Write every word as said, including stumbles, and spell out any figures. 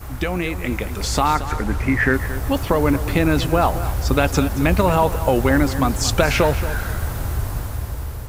donate and get the socks or the t-shirt, we'll throw in a pin as well. So that's a Mental Health Awareness Month special.